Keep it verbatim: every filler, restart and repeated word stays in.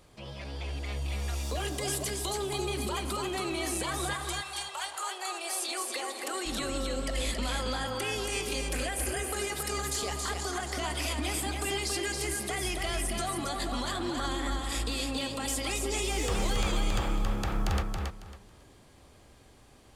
Гордость полными вагонами, золотыми вагонами с юга дуют молодые ветра, срывая в клочья облака. Не забыли шлют издалека с дома мама, и не последняя любовь.